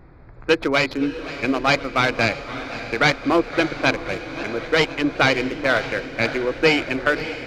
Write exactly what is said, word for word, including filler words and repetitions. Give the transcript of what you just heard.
situations in the life of our day. She writes most sympathetically and with great insight into character, as you will see in her